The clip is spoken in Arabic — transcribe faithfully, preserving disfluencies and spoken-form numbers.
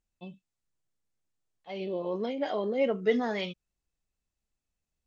ايوه والله، لا والله ربنا يعني.